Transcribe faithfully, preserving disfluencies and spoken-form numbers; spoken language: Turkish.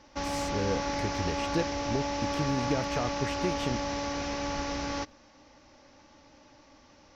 e, kötüleşti. Bu iki rüzgar çarpıştığı için